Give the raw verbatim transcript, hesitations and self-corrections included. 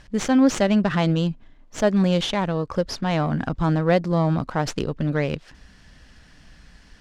The sun was setting behind me. Suddenly a shadow eclipsed my own upon the red loam across the open grave.